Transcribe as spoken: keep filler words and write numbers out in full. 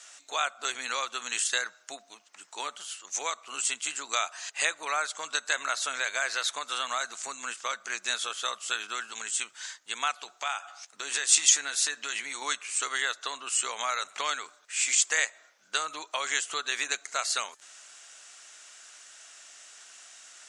quatro de dois mil e nove do Ministério Público de Contas, voto no sentido de julgar regulares com determinações legais as contas anuais do Fundo Municipal de Previdência Social dos Servidores do município de Matupá, do exercício financeiro de dois mil e oito, sob a gestão do senhor Mário Antônio Xisté, dando ao gestor devida quitação.